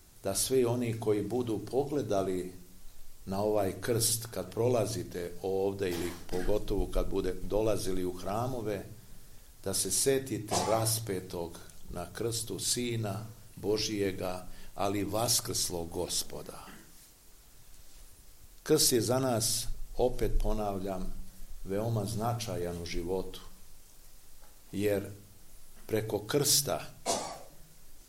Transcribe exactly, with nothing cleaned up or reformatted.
da svi oni koji budu pogledali na ovaj krst kad prolazite ovdje ili pogotovo kad bude dolazili u hramove, da se setite raspetog na krstu Sina Božijega, ali vaskrslog Gospoda. Krst je za nas, opet ponavljam, veoma značajan u životu, jer preko krsta